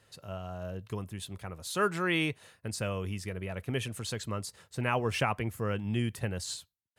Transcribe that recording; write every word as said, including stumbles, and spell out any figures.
uh, going through some kind of a surgery, and so he's going to be out of commission for six months. So now we're shopping for a new tennis